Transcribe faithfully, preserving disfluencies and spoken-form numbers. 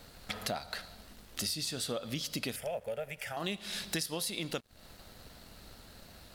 Tag. Das ist ja so eine wichtige Frage, oder? Wie kann ich das, was ich in der